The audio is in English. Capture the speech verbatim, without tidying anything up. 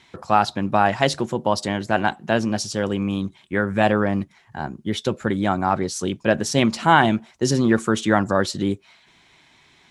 upperclassmen. By high school football standards, that, not, that doesn't necessarily mean you're a veteran. Um, you're still pretty young, obviously. But at the same time, this isn't your first year on varsity.